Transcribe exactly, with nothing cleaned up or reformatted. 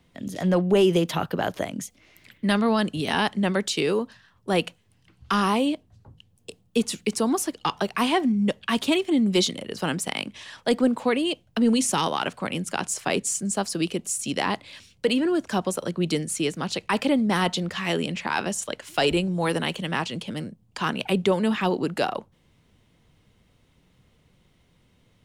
and the way they talk about things. Number one, yeah. Number two, like I it's it's almost like like I have no I can't even envision it is what I'm saying. Like when Kourtney, I mean, we saw a lot of Kourtney and Scott's fights and stuff, so we could see that. But even with couples that like we didn't see as much, like I could imagine Kylie and Travis like fighting more than I can imagine Kim and Kanye. I don't know how it would go.